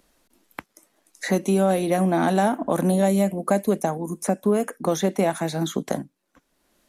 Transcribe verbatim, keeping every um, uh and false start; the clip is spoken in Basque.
Setioa iraun ahala, hornigaiak bukatu eta gurutzatuek gosetea jasan zuten.